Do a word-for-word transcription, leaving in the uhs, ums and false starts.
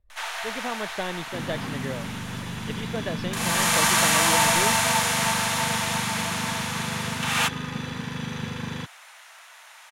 Think of how much time you spent texting a girl. If you spent that same time focused on what you want to do,